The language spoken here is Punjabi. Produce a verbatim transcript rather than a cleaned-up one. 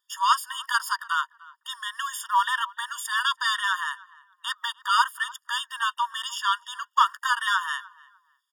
ਵਿਸ਼ਵਾਸ ਨਹੀਂ ਕਰ ਸਕਦਾ ਕਿ ਮੈਨੂੰ ਇਸ ਰੌਲੇ ਰੱਪੇ ਨੂੰ ਸਹਿਣਾ ਪੈ ਰਿਹਾ ਹੈ। ਇਹ ਬੇਕਾਰ ਫ੍ਰਿਜ ਕਈ ਦਿਨਾਂ ਤੋਂ ਮੇਰੀ ਸ਼ਾਂਤੀ ਨੂੰ ਭੰਗ ਕਰ ਰਿਹਾ ਹੈ।